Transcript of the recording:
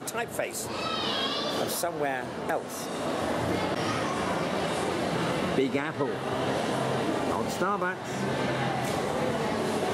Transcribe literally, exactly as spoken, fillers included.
typeface of somewhere else. Big Apple on Starbucks.